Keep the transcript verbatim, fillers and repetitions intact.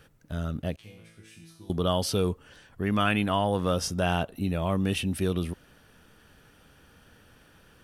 um, at Cambridge Christian School, but also reminding all of us that, you know, our mission field is